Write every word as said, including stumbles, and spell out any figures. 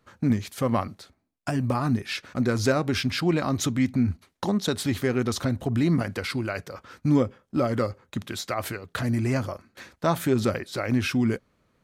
nicht verwandt. Albanisch an der serbischen Schule anzubieten, grundsätzlich wäre das kein Problem, meint der Schulleiter. Nur leider gibt es dafür keine Lehrer. Dafür sei seine Schule